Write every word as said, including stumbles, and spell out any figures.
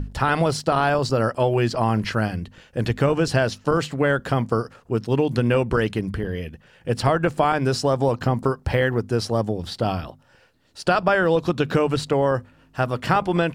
Timeless styles that are always on trend. And Tecovas has first wear comfort with little to no break-in period. It's hard to find this level of comfort paired with this level of style. Stop by your local Tecovas store, have a complimentary